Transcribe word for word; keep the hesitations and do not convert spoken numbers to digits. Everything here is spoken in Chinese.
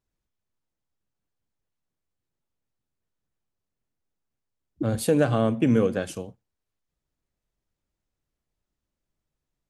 嗯，现在好像并没有在收。